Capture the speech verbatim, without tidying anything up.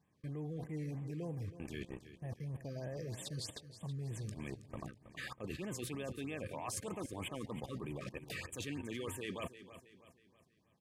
लोगों के दिलों में। जी जी I think it's just amazing. और देखिए ना, सबसे बड़ी बात तो ये है, ऑस्कर तक पहुंचना मतलब बहुत बड़ी बात है। सचिन, मेरी ओर से एक बार